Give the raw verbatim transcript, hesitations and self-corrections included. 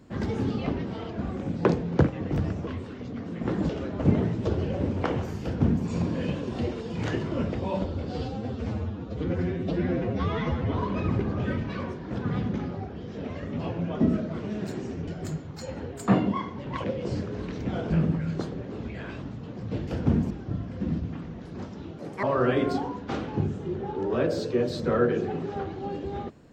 All right, let's get started.